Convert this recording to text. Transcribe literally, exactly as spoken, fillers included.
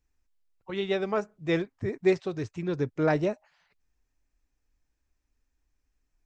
Oye, y además del- de, de estos destinos de playa,